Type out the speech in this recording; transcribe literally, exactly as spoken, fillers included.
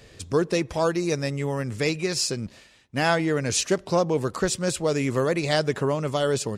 birthday party, and then you were in Vegas, and now you're in a strip club over Christmas, whether you've already had the coronavirus or